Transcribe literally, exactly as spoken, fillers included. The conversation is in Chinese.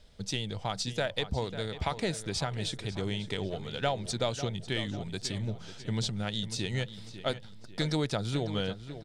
我建议的话，其实在 Apple 那个 Podcast 的下面是可以留言给我们的，让我们知道说你对于我们的节目有没有什么样的意见。因为呃，跟各位讲，就是我们